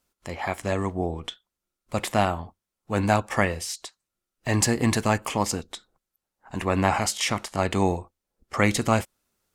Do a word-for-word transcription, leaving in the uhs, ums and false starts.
they have their reward. But thou, when thou prayest, enter into thy closet, and when thou hast shut thy door, pray to thy